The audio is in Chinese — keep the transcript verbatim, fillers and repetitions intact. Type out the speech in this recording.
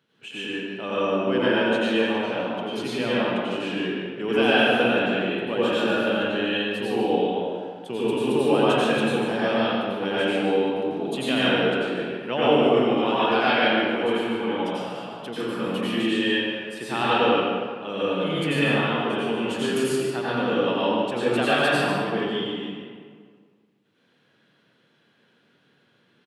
是，呃，未来的职业方向就尽量就是留在芬兰这边，不管是在芬兰这边做做做做完成做开发，总的来说，我尽量留在这边。然后我回国的话，大概率不会去互联网厂，就可能去一些其他的呃硬件啊，或者说车企，看他们的劳这个加班强会不会低。